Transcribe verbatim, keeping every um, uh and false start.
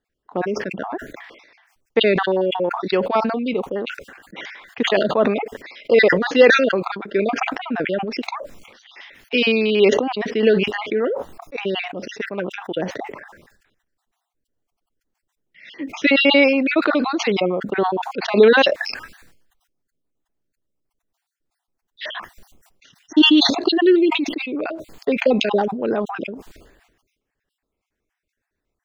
cuál es Santa, pero yo jugando un videojuego que se llama Hornet, eh, más bien era como que una parte donde había música y es como un estilo Guitar Hero, eh, no sé si alguna vez la jugaste. Sí, no creo cómo se llama, pero salió una... Sí, esa cosa es buenísima, me encanta, la amo, la amo, la amo.